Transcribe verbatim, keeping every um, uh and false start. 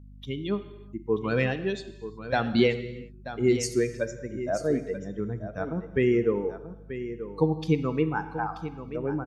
pequeño, tipo nueve años, tipo nueve también, también estuve en clases de guitarra y tenía yo una guitarra, pero, pero como que no me mataba, que no me, no me mataba.